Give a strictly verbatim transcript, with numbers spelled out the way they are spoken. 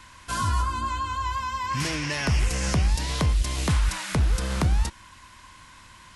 Move now.